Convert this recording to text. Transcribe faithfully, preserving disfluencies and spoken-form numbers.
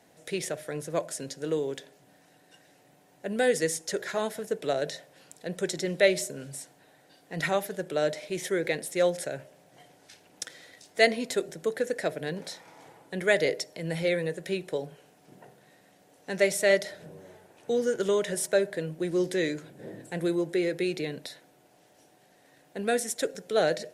peace offerings of oxen to the Lord. And Moses took half of the blood and put it in basins, and half of the blood he threw against the altar. Then he took the book of the covenant and read it in the hearing of the people. And they said, "All that the Lord has spoken we will do, and we will be obedient." And Moses took the blood